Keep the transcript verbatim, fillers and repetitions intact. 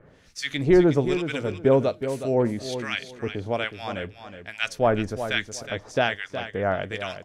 So you can hear so you there's can a little bit of a build-up before you strike, which is what I wanted, and that's why these effects are staggered like they are. They don't